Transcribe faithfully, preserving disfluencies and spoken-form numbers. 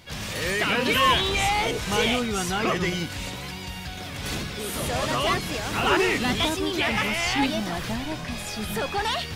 迷いはないでいい。私に任せてあげる。そこね。